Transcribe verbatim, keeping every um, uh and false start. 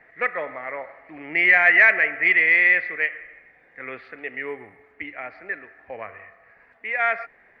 လွတ်တော်မှာတော့သူနေရာရနိုင်သေးတယ်ဆိုတဲ့ဒီလိုစနစ်မျိုးကို P R စနစ်လို့ခေါ်ပါတယ် P R